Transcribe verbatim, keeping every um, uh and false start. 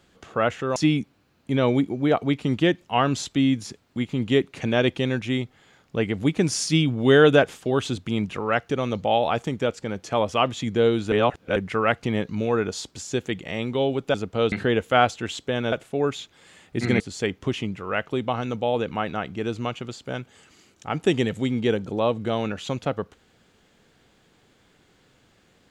pressure. See, you know, we, we, we can get arm speeds, we can get kinetic energy. Like if we can see where that force is being directed on the ball, I think that's going to tell us. Obviously, those they are directing it more at a specific angle with that, as opposed to create a faster spin. At that force is mm-hmm. going to say pushing directly behind the ball that might not get as much of a spin. I'm thinking if we can get a glove going or some type of